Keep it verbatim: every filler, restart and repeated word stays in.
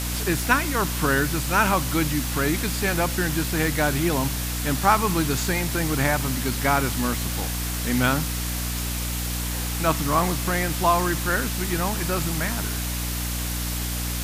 It's not your prayers. It's not how good you pray. You could stand up here and just say, hey, God, heal them. And probably the same thing would happen because God is merciful. Amen? Nothing wrong with praying flowery prayers, but, you know, it doesn't matter.